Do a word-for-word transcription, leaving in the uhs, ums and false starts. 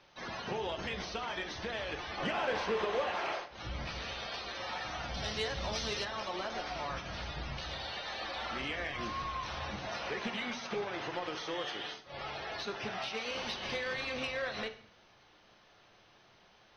Pull up inside instead. Giannis with the left. And yet only down eleven, Mark. Niang. They could use scoring from other sources. So can James carry you here and make...